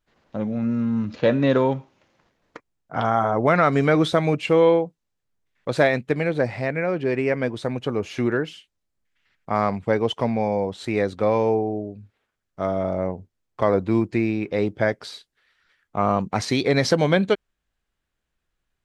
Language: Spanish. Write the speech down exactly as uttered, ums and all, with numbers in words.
¿Algún género? Ah, bueno, a mí me gusta mucho, o sea, en términos de género, yo diría me gustan mucho los shooters, um, juegos como C S G O, ah, Call of Duty, Apex. Um, así, en ese momento